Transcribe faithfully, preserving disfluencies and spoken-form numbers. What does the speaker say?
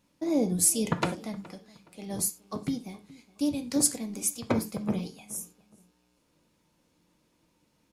Puede deducir, por tanto, que los Oppida tienen dos grandes tipos de murallas.